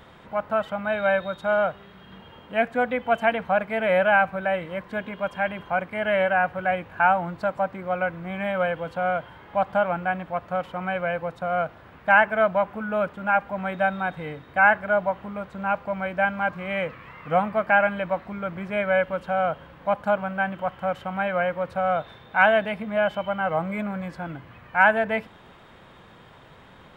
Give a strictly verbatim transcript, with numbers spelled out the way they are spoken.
पथ समय भएको छ। एकचोटि पछाडि फर्केर हेर आफूलाई, एकचोटि पछाडि फर्केर हेर आफूलाई, थाहा हुन्छ कति गलत निर्णय भएको छ। पत्थर भन्दा नि पत्थर समय भएको छ। काग र बकुल्लो चुनावको मैदानमा थिए, काग र बकुल्लो चुनावको मैदानमा थिए। रङको कारणले बकुल्लो विजय भएको छ। पत्थर भन्दा नि पत्थर समय भएको छ। आजदेखि मेरा सपना रङ्गीन हुनेछन्। आजदेखि